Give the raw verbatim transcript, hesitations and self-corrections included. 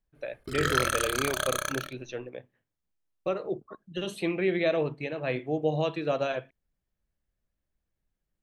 है, डेढ़ दो घंटे लगेंगे ऊपर मुश्किल से चढ़ने में। पर ऊपर जो सीनरी वगैरह होती है ना भाई, वो बहुत ही ज्यादा